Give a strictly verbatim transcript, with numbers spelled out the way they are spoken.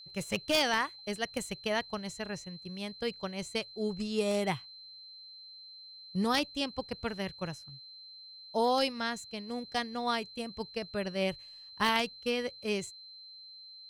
que se queda es la que se queda con ese resentimiento y con ese hubiera. No hay tiempo que perder, corazón. Hoy más que nunca no hay tiempo que perder. Hay que, es,